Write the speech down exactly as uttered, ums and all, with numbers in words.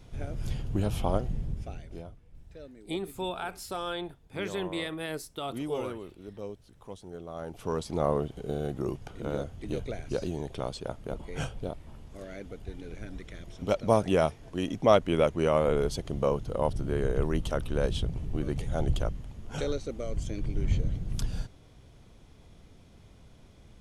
Have? We have five. Five. Yeah. Tell me. Info at sign Persian B M S dot org. We were about crossing the line first in our uh, group. In, uh, your, in yeah, your class? Yeah, in the class, yeah. yeah. Okay. yeah. All right, but then the handicaps and but, stuff But like yeah, we, it might be that we are the second boat after the uh, recalculation with okay. the handicap. Tell us about Saint Lucia.